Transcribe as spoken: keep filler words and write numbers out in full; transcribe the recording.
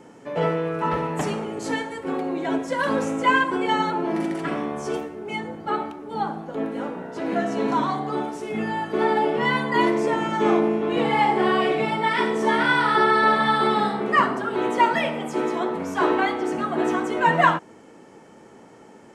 青春的毒药就是戒不掉，金面包我都要，只可惜好东西越来越难找，越来越难找。闹钟一叫，立刻起床，上班就是跟我的长期饭票。